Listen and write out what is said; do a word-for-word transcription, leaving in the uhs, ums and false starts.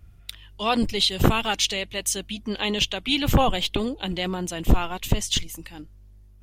Ordentliche Fahrradstellplätze bieten eine stabile Vorrichtung, an der man sein Fahrrad festschließen kann.